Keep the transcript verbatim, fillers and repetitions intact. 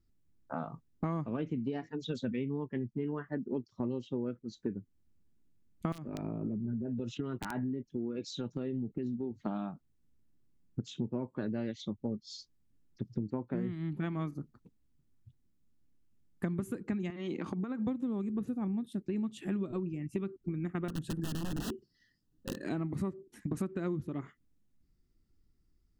اه. اه. لغايه الدقيقه خمسة وسبعين وهو كان اتنين واحد، قلت خلاص هو يخلص كده. اه. فلما جت برشلونه اتعادلت واكسترا تايم وكسبوا، ف كنتش متوقع ده يحصل خالص. انت كنت متوقع ايه؟ امم فاهم قصدك. كان بس كان يعني خد بالك برضه، لو جيت بصيت على الماتش هتلاقيه ماتش حلو قوي يعني. سيبك من ان احنا بقى بنشجع ريال مدريد، انا انبسطت انبسطت قوي بصراحه.